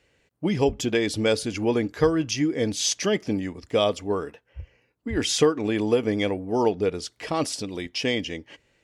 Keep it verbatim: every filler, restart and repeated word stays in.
We hope today's message will encourage you and strengthen you with God's Word. We are certainly living in a world that is constantly changing,